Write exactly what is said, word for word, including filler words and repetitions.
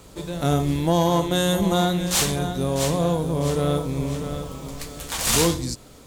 امام من که دارم بگذار